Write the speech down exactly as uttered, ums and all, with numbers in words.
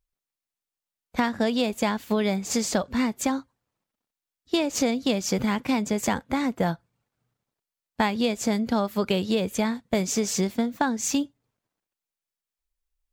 他和叶家夫人是手帕交，叶晨也是他看着长大的，把叶晨托付给叶家本是十分放心。